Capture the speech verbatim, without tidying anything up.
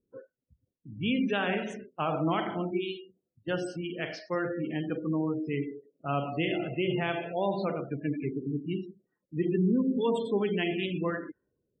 These guys are not only just the experts, the entrepreneurs, they, uh, they, they have all sorts of different capabilities. With the new post-COVID nineteen world,